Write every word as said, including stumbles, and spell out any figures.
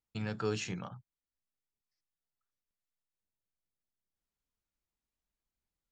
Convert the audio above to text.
听的歌曲吗？